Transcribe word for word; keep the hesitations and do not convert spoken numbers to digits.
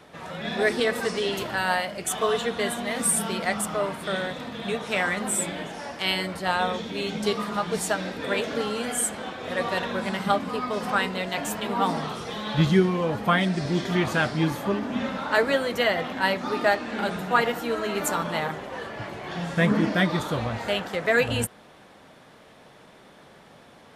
We're here for the uh, exposure business, the expo for new parents, and uh, we did come up with some great leads that are going to, we're going to help people find their next new home. Did you find the Booth Leads app useful? I really did. I, we got uh, quite a few leads on there. Thank you. Thank you so much. Thank you. Very easy.